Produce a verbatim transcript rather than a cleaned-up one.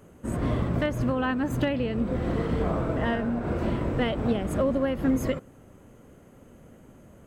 First of all, I'm Australian, um, but yes, all the way from Switzerland.